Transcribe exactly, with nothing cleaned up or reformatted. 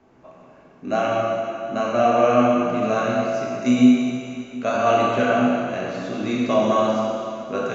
Narayan Pillai, Siti Khalijah, and Sudhir Thomas were the